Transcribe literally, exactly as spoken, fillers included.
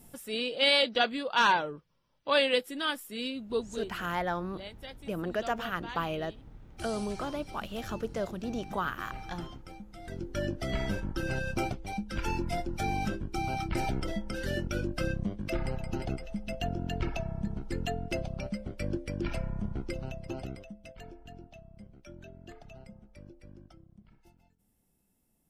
sí A W R โอ้ยเรตินอสีสุดท้ายแล้วเดี๋ยวมันก็จะผ่านไปแล้วเออมึงก็ได้ปล่อยให้เขาไปเจอคนที่ดีกว่าเออ